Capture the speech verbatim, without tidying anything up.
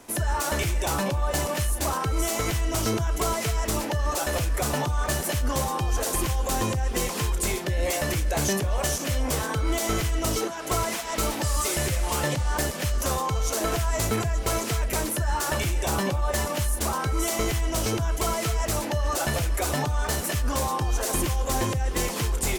И домой спать мне не нужна твоя любовь, да только морозит гложет. Снова я бегу к тебе, ведь ты так ждешь меня. Мне не нужна твоя любовь, тебе моя тоже. Доиграть бы до конца и домой спать мне не нужна твоя любовь, да только морозит гложет. Снова я бегу к тебе.